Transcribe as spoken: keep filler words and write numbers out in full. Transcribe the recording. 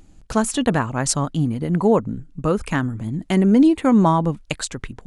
Clustered about, I saw Enid and Gordon, both cameramen, and a miniature mob of extra people.